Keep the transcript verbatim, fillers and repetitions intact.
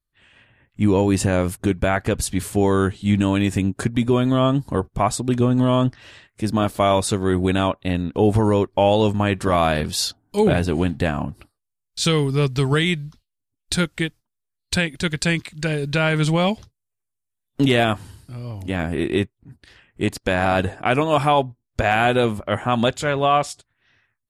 You always have good backups before you know anything could be going wrong or possibly going wrong, because my file server went out and overwrote all of my drives oh. as it went down. So the the RAID took it tank took a tank di- dive as well? Yeah. Oh. Yeah, it, it it's bad. I don't know how bad of or how much I lost,